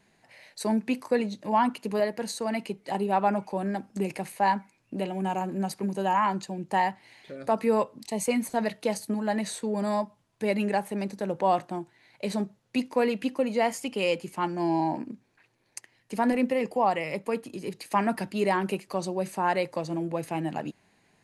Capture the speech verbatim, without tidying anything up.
Son piccoli g o anche tipo delle persone che arrivavano con del caffè, della una ara una spremuta d'arancia, un tè, Certo. proprio cioè senza aver chiesto nulla a nessuno, per ringraziamento te lo portano. E son piccoli piccoli gesti che ti fanno ti fanno riempire il cuore e poi ti e ti fanno capire anche che cosa vuoi fare e cosa non vuoi fare nella vi